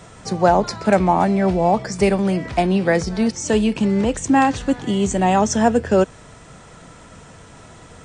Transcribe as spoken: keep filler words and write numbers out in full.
as well to put them on your wall because they don't leave any residue, so you can mix match with ease. And I also have a code